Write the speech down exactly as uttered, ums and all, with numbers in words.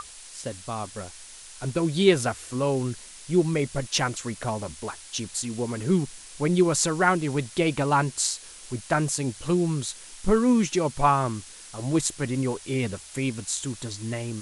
said Barbara, "and though years have flown, you may perchance recall the black gypsy woman who, when you were surrounded with gay gallants, with dancing plumes, perused your palm, and whispered in your ear the favoured suitor's name.